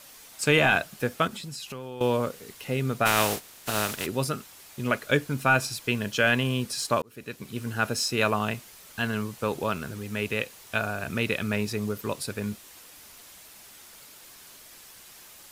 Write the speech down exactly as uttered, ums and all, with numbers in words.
So yeah, the function store came about. Um, it wasn't, you know, like OpenFAS has been a journey to start with. It didn't even have a C L I, and then we built one, and then we made it, uh, made it amazing with lots of in.